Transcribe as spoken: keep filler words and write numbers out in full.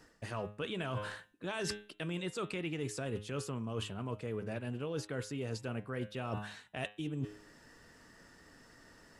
help. But, you know, guys, I mean, it's okay to get excited. Show some emotion. I'm okay with that. And Adolis Garcia has done a great job at even